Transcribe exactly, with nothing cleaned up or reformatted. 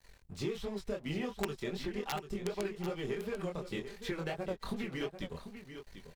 যে সংস্থা বিনিয়োগ করেছেন সেটি আর্থিক ব্যাপারে কিভাবে হেরফের ঘটাচ্ছে সেটা দেখাটা খুবই বিরক্তিকর।